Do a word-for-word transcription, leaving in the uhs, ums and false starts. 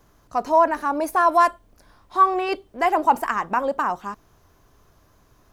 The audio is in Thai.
ขอโทษนะคะไม่ทราบว่าห้องนี้ได้ทำความสะอาดบ้างหรือเปล่าคะ